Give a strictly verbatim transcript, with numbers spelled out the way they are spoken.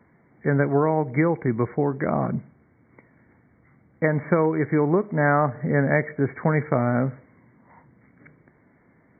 and that we're all guilty before God. And so if you'll look now in Exodus twenty-five,